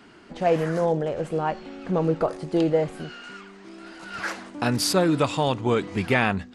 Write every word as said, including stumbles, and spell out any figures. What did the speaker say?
Training normally it was like, come on, we've got to do this. And so the hard work began.